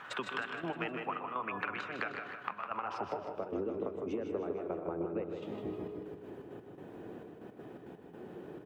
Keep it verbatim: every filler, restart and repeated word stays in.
Dubtant un moment quan un home ingrevix encara em va demanar suport per ajudar els refugiats de la guerra de Bangladesh.